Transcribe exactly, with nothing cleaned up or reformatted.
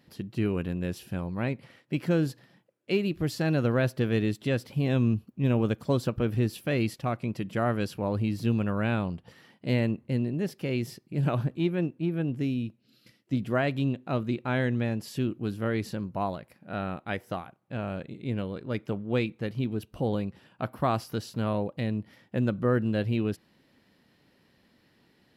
to do it in this film, right? Because eighty percent of the rest of it is just him, you know, with a close-up of his face talking to Jarvis while he's zooming around. And and in this case, you know, even even the the dragging of the Iron Man suit was very symbolic, uh, I thought. Uh, you know, like the weight that he was pulling across the snow and, and the burden that he was